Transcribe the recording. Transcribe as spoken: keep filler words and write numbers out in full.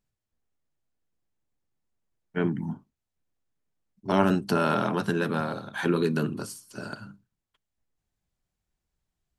فالورنت عامة لعبة حلوة جدا، بس